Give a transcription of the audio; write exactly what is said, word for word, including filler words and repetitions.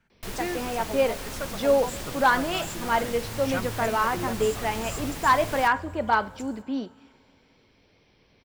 सकते हैं या फिर जो पुराने हमारे रिश्तों में जो कड़वाहट हम देख रहे हैं, इन सारे प्रयासों के बावजूद भी